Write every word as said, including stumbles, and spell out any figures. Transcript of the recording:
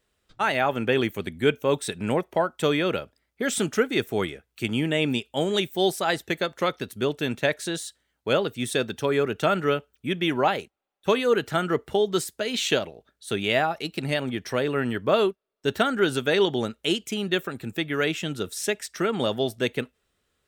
Hi, Alvin Bailey for the good folks at North Park Toyota. Here's some trivia for you. Can you name the only full-size pickup truck that's built in Texas? Well, if you said the Toyota Tundra, you'd be right. Toyota Tundra pulled the space shuttle, so yeah, it can handle your trailer and your boat. The Tundra is available in eighteen different configurations of six trim levels that can